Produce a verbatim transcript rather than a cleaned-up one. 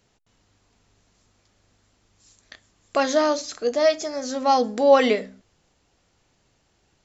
пожалуйста когда я тебя называл боли